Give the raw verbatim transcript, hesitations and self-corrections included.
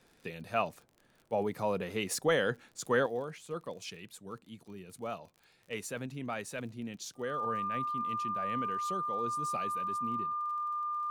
and health. While we call it a hay square, square or circle shapes work equally as well. A seventeen by seventeen inch square or a nineteen inch in diameter circle is the size that is needed.